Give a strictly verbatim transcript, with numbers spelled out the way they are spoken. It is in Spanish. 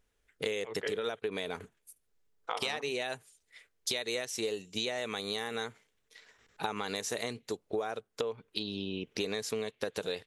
Eh, te Ok. tiro la primera. ¿Qué Ajá. harías? ¿Qué harías si el día de mañana amaneces en tu cuarto y tienes un extraterrestre